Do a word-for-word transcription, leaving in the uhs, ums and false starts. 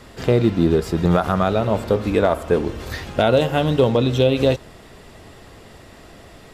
خیلی دیر رسیدیم و عملا آفتاب دیگه رفته بود. برای همین دنبال جایی گشت